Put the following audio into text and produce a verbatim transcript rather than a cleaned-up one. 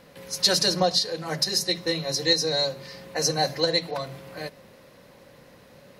It's just as much an artistic thing as it is a as an athletic one.